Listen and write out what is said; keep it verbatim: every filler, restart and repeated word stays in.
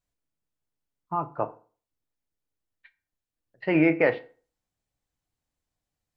हाँ, कप। अच्छा, ये क्या?